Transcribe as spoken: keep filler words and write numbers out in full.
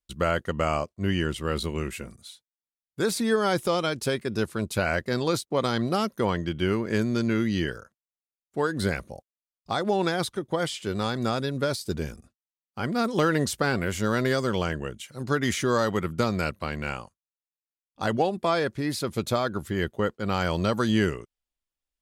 back about New Year's resolutions. This year I thought I'd take a different tack and list what I'm not going to do in the new year. For example, I won't ask a question I'm not invested in. I'm not learning Spanish or any other language. I'm pretty sure I would have done that by now. I won't buy a piece of photography equipment I'll never use.